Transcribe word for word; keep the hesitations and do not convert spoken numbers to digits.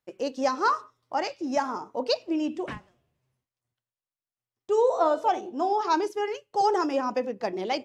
एक यहाँ और एक यहाँ. Okay, we need to add to, sorry no hemisphere नहीं, कोन हमें यहाँ पे फिट करने. लाइक